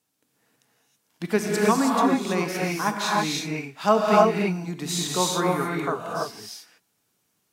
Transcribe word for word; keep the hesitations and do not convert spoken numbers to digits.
Because it's coming to a place of actually helping you discover your purpose.